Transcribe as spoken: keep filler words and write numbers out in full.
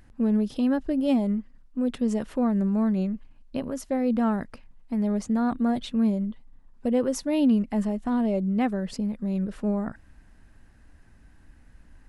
When we came up again, which was at four in the morning, it was very dark, and there was not much wind, but it was raining as I thought I had never seen it rain before.